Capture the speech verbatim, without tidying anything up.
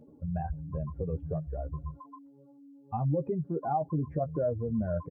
a mess then for those truck drivers. I'm looking for out for the truck drivers of America.